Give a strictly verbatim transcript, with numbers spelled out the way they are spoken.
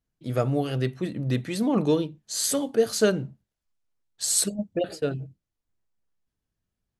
Il va mourir d'épu- d'épuisement, le gorille. Cent personnes. Cent personnes.